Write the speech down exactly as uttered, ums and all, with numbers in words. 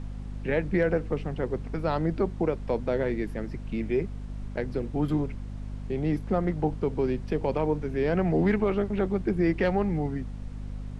Red বিয়ার্ডের প্রশংসা করতেছে, আমি তো পুরো তবদা গায়ে গেছি। আমি কি রে, একজন হুজুর, ইনি ইসলামিক বক্তব্য দিচ্ছে, কথা বলতেছে, এখানে মুভির প্রশংসা করতেছে, এই কেমন মুভি?